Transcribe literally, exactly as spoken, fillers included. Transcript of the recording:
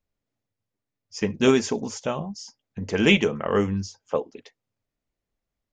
Saint Louis All-Stars and Toledo Maroons folded.